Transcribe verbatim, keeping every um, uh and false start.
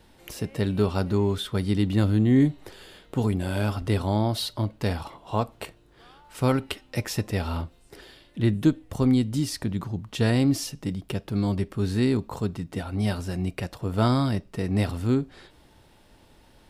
C'est Eldorado, soyez les bienvenus pour une heure d'errance en terre rock, folk, et cetera. Les deux premiers disques du groupe James, délicatement déposés au creux des dernières années quatre-vingts, étaient nerveux,